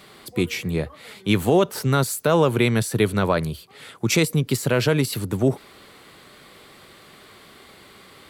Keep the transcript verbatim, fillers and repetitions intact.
обеспечения. И вот настало время соревнований. Участники сражались в двух